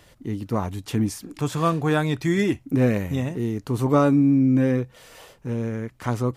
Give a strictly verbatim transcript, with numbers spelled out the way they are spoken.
얘기도 아주 재밌습니다. 도서관 고양이 뒤. 네, 예. 이 도서관에 에, 가서